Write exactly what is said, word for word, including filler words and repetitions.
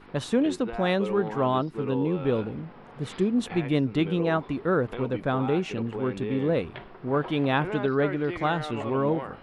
As soon as the plans were drawn for the new building, the students began digging out the earth where the foundations were to be laid, working after the regular classes were over.